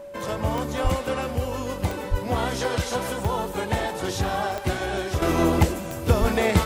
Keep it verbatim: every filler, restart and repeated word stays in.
Mendiant de l'amour, moi je chante sous vos fenêtres chaque jour. Donnez